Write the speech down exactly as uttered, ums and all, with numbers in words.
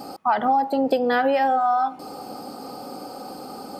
ขอโทษจริงๆนะพี่เอิร์ก